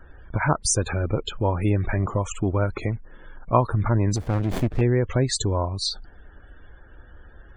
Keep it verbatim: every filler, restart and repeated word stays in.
"Perhaps," said Herbert, while he and Pencroft were working, "our companions have found a superior place to ours."